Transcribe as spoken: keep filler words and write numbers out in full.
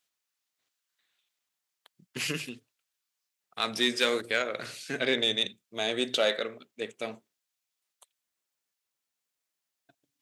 आप जीत जाओगे क्या? अरे नहीं नहीं, मैं भी ट्राई करूंगा, देखता हूँ।